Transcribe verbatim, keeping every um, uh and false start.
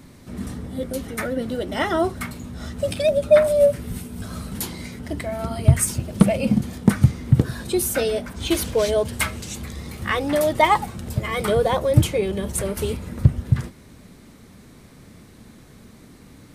I don't know if you want me to do it now. Thank you, thank you, thank you. Good girl, I guess you can say. Just say it. She's spoiled. I know that, and I know that one true. No, Sophie.